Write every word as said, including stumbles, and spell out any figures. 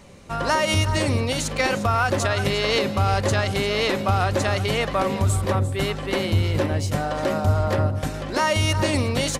Leidin işker baçahe baçahe baçahe bamusma pepe nasha Leidin